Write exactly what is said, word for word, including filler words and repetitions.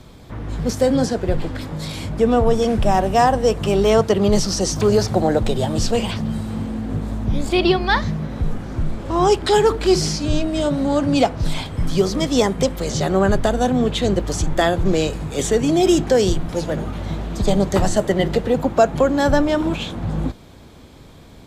Usted no se preocupe. Yo me voy a encargar de que Leo termine sus estudios como lo quería mi suegra. ¿En serio, ma? Ay, claro que sí, mi amor. Mira, Dios mediante, pues ya no van a tardar mucho en depositarme ese dinerito y, pues bueno, tú ya no te vas a tener que preocupar por nada, mi amor.